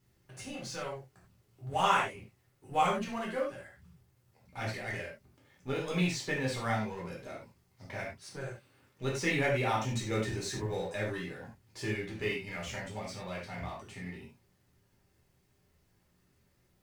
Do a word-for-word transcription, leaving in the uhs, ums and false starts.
a team. So why? Why would you want to go there? I, I get it. Let, let me spin this around a little bit, Doug. Okay? Spin it. Let's say you have the option to go to the Super Bowl every year to debate, you know, Strang's once-in-a-lifetime opportunity.